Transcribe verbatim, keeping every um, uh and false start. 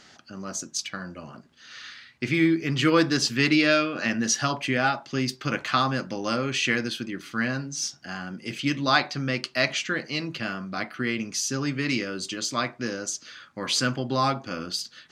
unless it's turned on. If you enjoyed this video and this helped you out, please put a comment below. Share this with your friends. Um, if you'd like to make extra income by creating silly videos just like this or simple blog posts,